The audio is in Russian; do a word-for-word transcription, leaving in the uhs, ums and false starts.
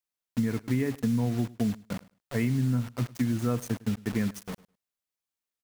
мероприятие нового пункта, а именно активизация конференции.